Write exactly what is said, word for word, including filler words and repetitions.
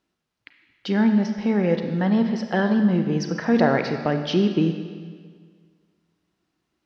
During this period, many of his early movies were co-directed by G B